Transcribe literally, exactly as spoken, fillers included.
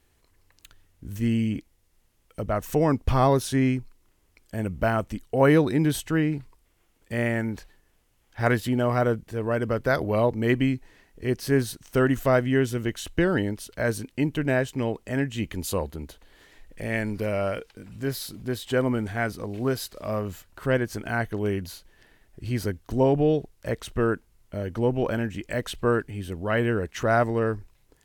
the about foreign policy and about the oil industry. And how does he know how to, to write about that? Well, maybe it's his thirty-five years of experience as an international energy consultant. And uh, this this gentleman has a list of credits and accolades. He's a global expert, a global energy expert. He's a writer, a traveler.